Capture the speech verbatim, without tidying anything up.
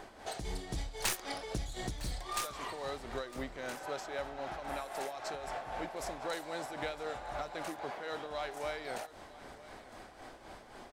It was a great weekend, especially everyone coming out to watch us. We put some great wins together. I think we prepared the right way. And